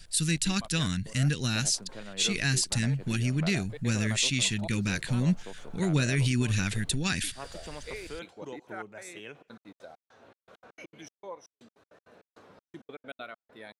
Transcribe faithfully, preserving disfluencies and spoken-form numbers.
So they talked on, and at last, she asked him what he would do, whether she should go back home, or whether he would have her to wife.